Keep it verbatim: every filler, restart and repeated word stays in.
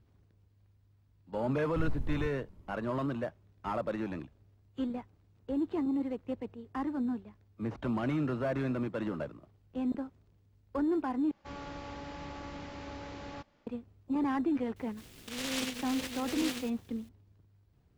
ബോംബെ പോലൊരു സിറ്റിയില് അറിഞ്ഞോളന്നില്ല, ആളെ പരിചയമില്ലെങ്കിൽ. ഇല്ല, എനിക്ക് അങ്ങനെ ഒരു വ്യക്തിയെ പറ്റി അറിവൊന്നുമില്ല. മിസ്റ്റർ മണിയും റൊസാരിയോയും തമ്മിൽ പരിചയം ഉണ്ടായിരുന്നു? എന്തോ ഒന്നും പറഞ്ഞു ഞാൻ ആദ്യം കേൾക്കണം.